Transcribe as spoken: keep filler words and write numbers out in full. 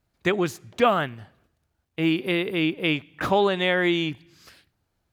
that was done, a, a, a culinary